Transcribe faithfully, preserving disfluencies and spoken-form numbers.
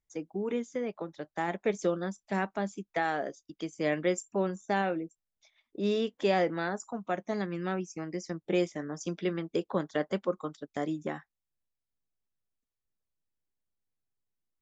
Asegúrese de contratar personas capacitadas y que sean responsables y que además compartan la misma visión de su empresa, no simplemente contrate por contratar y ya.